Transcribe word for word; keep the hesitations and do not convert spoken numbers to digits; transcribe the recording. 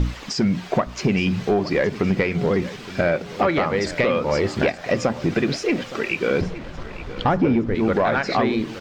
some quite tinny audio from the Game Boy. Uh, oh yeah, but it's Game Boy, isn't it? Yeah, exactly. But it was it was pretty good. I think you're, you're right. Actually,